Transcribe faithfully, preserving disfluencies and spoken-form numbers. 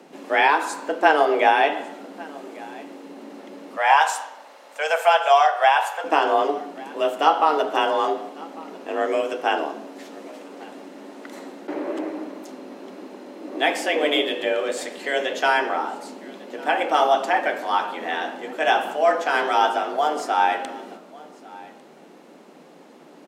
Grasp the pendulum guide. Grasp through the front door, grasp the pendulum, lift up on the pendulum, and remove the pendulum. Next thing we need to do is secure the chime rods. Depending upon what type of clock you have, you could have four chime rods on one side